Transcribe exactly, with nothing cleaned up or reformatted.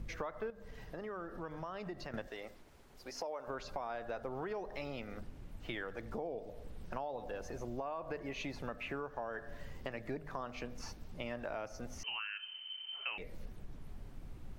instructive. And then you reminded Timothy, as we saw in verse five, that the real aim here, the goal in all of this, is love that issues from a pure heart and a good conscience and a sincere faith.